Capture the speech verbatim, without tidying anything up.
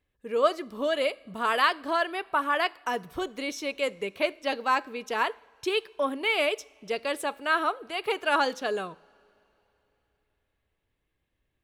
रोज भोरे भाड़ाक घरमे पहाड़क अद्भुत दृश्यकेँ देखैत जगबाक विचार ठीक ओहने अछि जकर सपना हम देखैत रहल छलहुँ।